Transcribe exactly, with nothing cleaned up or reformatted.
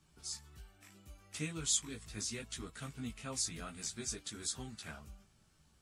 Taylor Swift has yet to accompany Kelce on his visit to his hometown.